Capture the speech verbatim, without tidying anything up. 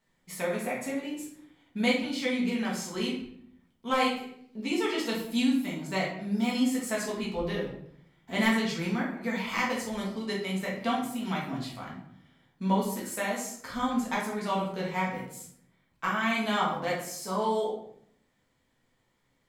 service activities, making sure you get enough sleep. Like, these are just a few things that many successful people do. And as a dreamer, your habits will include the things that don't seem like much fun. Most success comes as a result of good habits. I know that's so